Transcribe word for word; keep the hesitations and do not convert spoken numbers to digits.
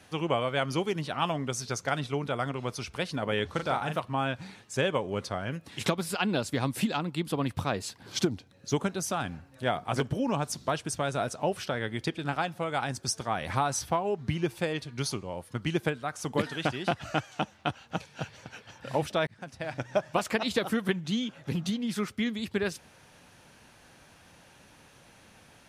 Darüber, aber wir haben so wenig Ahnung, dass sich das gar nicht lohnt, da lange drüber zu sprechen. Aber ihr könnt da einfach mal selber urteilen. Ich glaube, es ist anders. Wir haben viel Ahnung, geben es aber nicht preis. Stimmt. So könnte es sein. Ja, also Bruno hat beispielsweise als Aufsteiger getippt in der Reihenfolge eins bis drei. H S V, Bielefeld, Düsseldorf. Mit Bielefeld lagst du goldrichtig. Aufsteiger der... Was kann ich dafür, wenn die, wenn die nicht so spielen, wie ich mir das...